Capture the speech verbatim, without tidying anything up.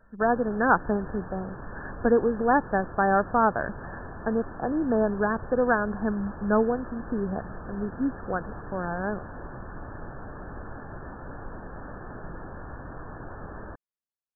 ragged enough, answered they, but it was left us by our Father, and if any man wraps it around him, no one can see him, and we each want it for our own.